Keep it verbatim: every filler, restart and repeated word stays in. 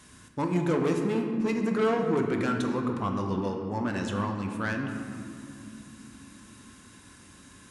"Won't you go with me?" pleaded the girl, who had begun to look upon the little old woman as her only friend.